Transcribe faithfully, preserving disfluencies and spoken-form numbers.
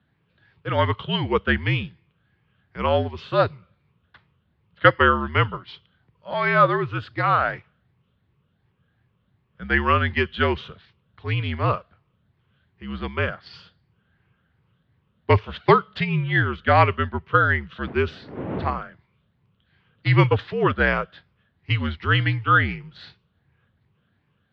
They don't have a clue what they mean. And all of a sudden, cupbearer remembers, oh yeah, there was this guy. And they run and get Joseph, clean him up. He was a mess. But for thirteen years, God had been preparing for this time. Even before that, he was dreaming dreams